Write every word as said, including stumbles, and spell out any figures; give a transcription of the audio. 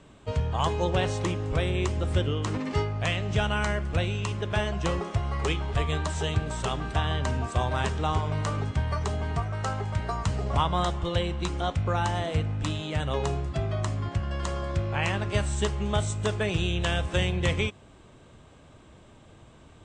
Uncle Wesley played the fiddle and John R. played the banjo. We'd pick and sing sometimes all night long. Mama played the upright piano, and I guess it must have been a thing to hear.